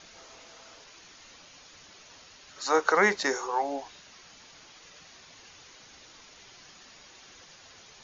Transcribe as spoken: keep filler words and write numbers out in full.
закрыть игру